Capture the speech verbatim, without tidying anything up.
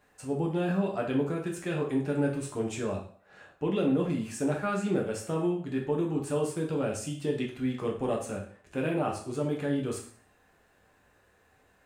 Svobodného a demokratického internetu skončila. Podle mnohých se nacházíme ve stavu, kdy podobu celosvětové sítě diktují korporace, které nás uzamykají do